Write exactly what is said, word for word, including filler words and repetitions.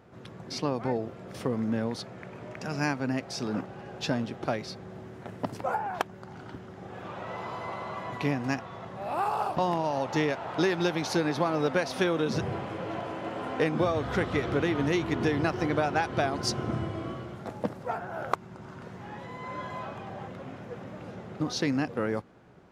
Slower ball from Mills. Does have an excellent change of pace. Again, that... Oh, dear. Liam Livingstone is one of the best fielders in world cricket, but even he could do nothing about that bounce. Not seen that very often.